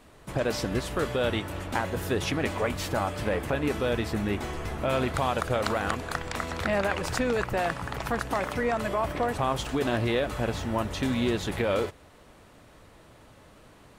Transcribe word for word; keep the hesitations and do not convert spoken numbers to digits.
Pedersen, this for a birdie at the fifth. She made a great start today. Plenty of birdies in the early part of her round. Yeah, that was two at the first par three on the golf course. Past winner here. Pedersen won two years ago.